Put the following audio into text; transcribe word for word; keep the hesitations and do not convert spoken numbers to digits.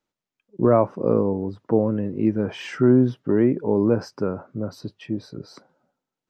Ralph Earl was born in either Shrewsbury or Leicester, Massachusetts.